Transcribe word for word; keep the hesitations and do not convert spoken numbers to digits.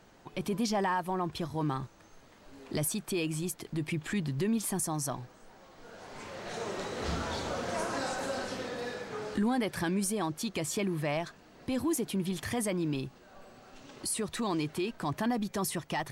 était déjà là avant l'Empire romain. La cité existe depuis plus de deux mille cinq cents ans. Loin d'être un musée antique à ciel ouvert, Pérouse est une ville très animée. Surtout en été, quand un habitant sur quatre